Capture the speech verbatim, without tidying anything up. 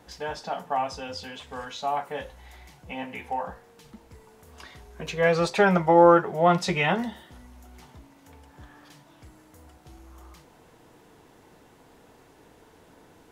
desktop processors for socket and M D four. Alright you guys, let's turn the board once again.